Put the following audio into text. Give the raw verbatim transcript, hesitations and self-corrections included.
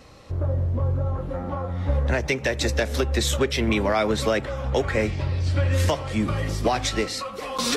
And I think that just that flicked the switch in me where I was like, okay, fuck you, watch this.